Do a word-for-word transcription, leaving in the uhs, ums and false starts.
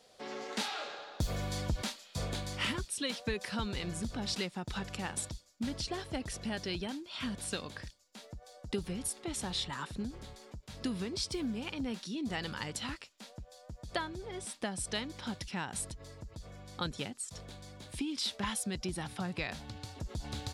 Herzlich willkommen im Superschläfer-Podcast mit Schlafexperte Jan Herzog. Du willst besser schlafen? Du wünschst dir mehr Energie in deinem Alltag? Dann ist das dein Podcast. Und jetzt viel Spaß mit dieser Folge.